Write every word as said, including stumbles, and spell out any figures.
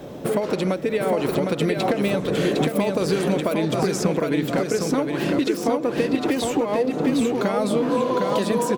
Falta de material, de falta de medicamento, de falta às vezes no aparelho de pressão para verificar a pressão e de falta até de pessoal, no caso que a gente